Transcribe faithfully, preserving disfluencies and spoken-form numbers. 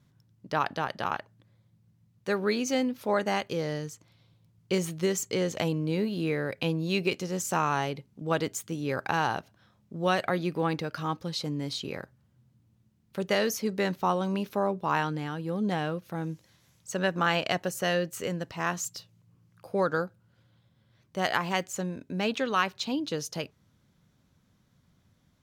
dot, dot, dot. The reason for that is, is this is a new year and you get to decide what it's the year of. What are you going to accomplish in this year? For those who've been following me for a while now, you'll know from some of my episodes in the past quarter that I had some major life changes take.